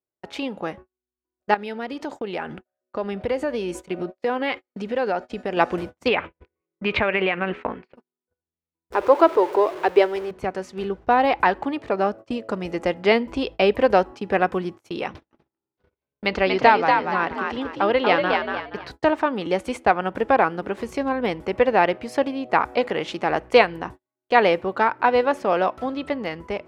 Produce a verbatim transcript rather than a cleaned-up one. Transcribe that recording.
cinque. Da mio marito Julian, come impresa di distribuzione di prodotti per la pulizia, dice Aureliano Alfonso. A poco a poco abbiamo iniziato a sviluppare alcuni prodotti come i detergenti e i prodotti per la pulizia. Mentre aiutava nel marketing, Aureliana, Aureliana e tutta la famiglia si stavano preparando professionalmente per dare più solidità e crescita all'azienda, che all'epoca aveva solo un dipendente